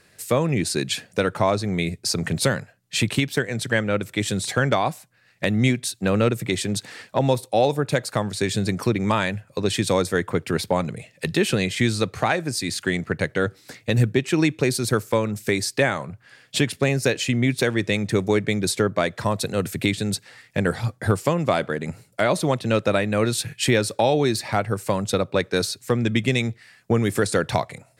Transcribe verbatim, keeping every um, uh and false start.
phone usage that are causing me some concern. She keeps her Instagram notifications turned off and mutes no notifications, almost all of her text conversations, including mine, although she's always very quick to respond to me. Additionally, she uses a privacy screen protector and habitually places her phone face down. She explains that she mutes everything to avoid being disturbed by constant notifications and her, her phone vibrating. I also want to note that I notice she has always had her phone set up like this from the beginning when we first started talking.